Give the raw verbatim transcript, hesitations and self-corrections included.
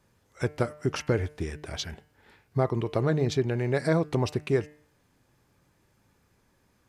että yksi perhe tietää sen. Mä kun tuota menin sinne, niin ne ehdottomasti kieltä